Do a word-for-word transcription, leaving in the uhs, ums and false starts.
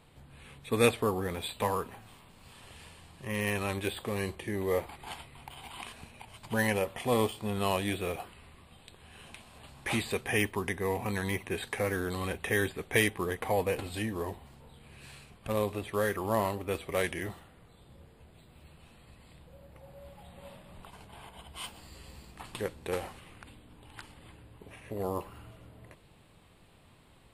So that's where we're going to start. And I'm just going to uh, bring it up close, and then I'll use a piece of paper to go underneath this cutter, and when it tears the paper, I call that zero. I don't know if that's right or wrong, but that's what I do. Got uh, four